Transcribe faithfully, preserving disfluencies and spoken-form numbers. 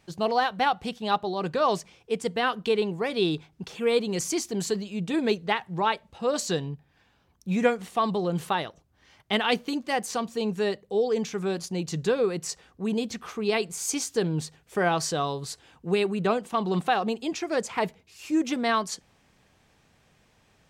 It's not about picking up a lot of girls. It's about getting ready and creating a system so that you do meet that right person. You don't fumble and fail. And I think that's something that all introverts need to do. It's we need to create systems for ourselves where we don't fumble and fail. I mean, introverts have huge amounts